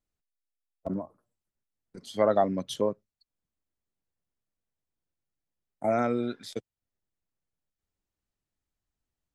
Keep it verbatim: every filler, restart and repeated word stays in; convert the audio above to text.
أما تتفرج على الماتشات. انا ال-